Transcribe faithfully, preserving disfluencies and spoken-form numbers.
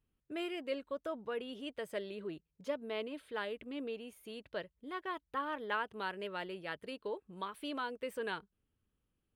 मेरे दिल को तो बड़ी ही तसल्ली हुई जब मैंने फ्लाइट में मेरी सीट पर लगातार लात मारने वाले यात्री को माफी मांगते सुना।